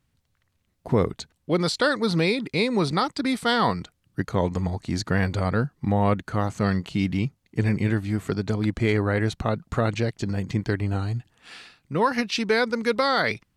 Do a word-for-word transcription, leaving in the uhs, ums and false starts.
Quote, "When the start was made, aim was not to be found," recalled the Mulkeys' granddaughter, Maud Cawthorn Keady, in an interview for the W P A Writers Pod Project in nineteen thirty-nine. Nor had she bade them goodbye.